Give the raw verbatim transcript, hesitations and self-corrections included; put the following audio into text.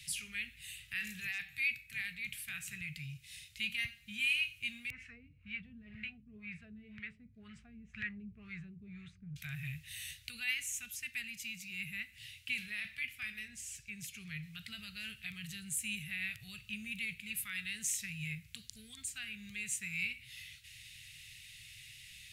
Instrument and rapid credit facility, ठीक है। ये इनमें से ये जो लेंडिंग प्रोविज़न है इनमें से कौन सा इस लेंडिंग प्रोविज़न को यूज़ करता है? तो गाइस सबसे पहली चीज़ ये है कि रैपिड फाइनेंस इंस्ट्रूमेंट, मतलब अगर इमरजेंसी है और इमीडिएटली फाइनेंस चाहिए तो कौन सा इनमें से